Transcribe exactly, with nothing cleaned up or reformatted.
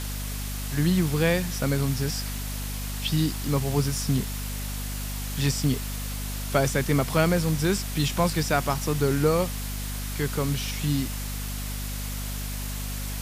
Lui, il ouvrait sa maison de disques, puis il m'a proposé de signer. J'ai signé. Enfin, ça a été ma première maison de disques, puis je pense que c'est à partir de là que comme je suis